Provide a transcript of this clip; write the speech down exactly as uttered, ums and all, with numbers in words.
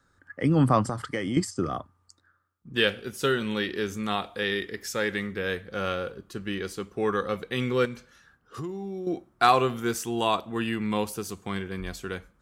England fans have to get used to that. Yeah, it certainly is not a exciting day uh, to be a supporter of England. Who out of this lot were you most disappointed in yesterday?